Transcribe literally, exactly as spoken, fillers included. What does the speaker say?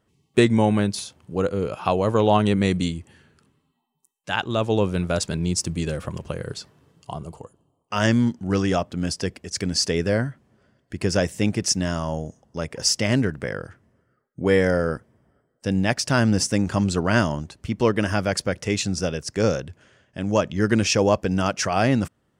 big moments, what, uh, however long it may be, that level of investment needs to be there from the players on the court. I'm really optimistic it's going to stay there because I think it's now like a standard bearer where the next time this thing comes around, people are going to have expectations that it's good. And what, you're going to show up and not try in the